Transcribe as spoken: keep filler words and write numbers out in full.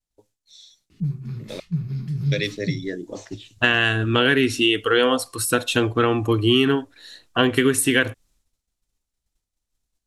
dalla periferia di qualche città. Eh, magari sì, proviamo a spostarci ancora un pochino. Anche questi cartoni